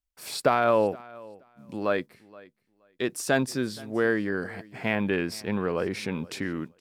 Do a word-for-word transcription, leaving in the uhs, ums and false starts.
style, like, it senses where your hand is in relation to